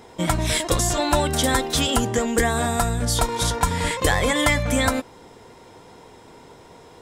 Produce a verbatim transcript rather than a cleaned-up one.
con su muchachita en brazos, nadie le tiene